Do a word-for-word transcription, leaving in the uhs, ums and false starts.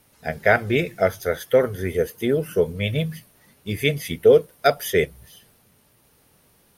En canvi, els trastorns digestius són mínims i fins i tot absents.